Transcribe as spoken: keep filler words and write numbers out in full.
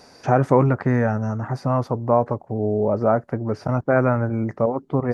مش عارف اقول لك ايه، يعني انا حاسس ان انا صدعتك وازعجتك، بس انا فعلا التوتر